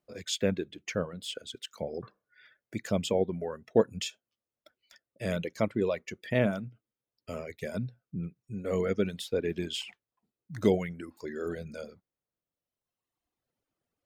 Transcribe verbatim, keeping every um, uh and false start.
extended deterrence, as it's called, becomes all the more important. And a country like Japan, uh, again, n- no evidence that it is going nuclear in the